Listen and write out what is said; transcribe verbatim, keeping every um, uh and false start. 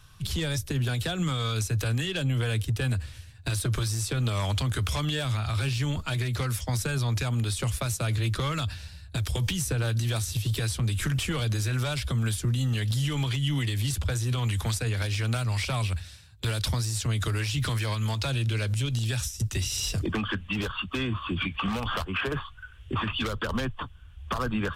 qui est resté bien calme cette année. La Nouvelle-Aquitaine se positionne en tant que première région agricole française en termes de surface agricole, propice à la diversification des cultures et des élevages, comme le souligne Guillaume Rioux. Il est vice-président du conseil régional en charge de la transition écologique, environnementale et de la biodiversité. Et donc cette diversité, c'est effectivement sa richesse, et c'est ce qui va permettre, par la diversité,